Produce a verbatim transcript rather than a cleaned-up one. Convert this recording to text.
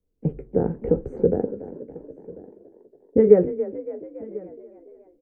äkta kroppsrebell. Jag hjälper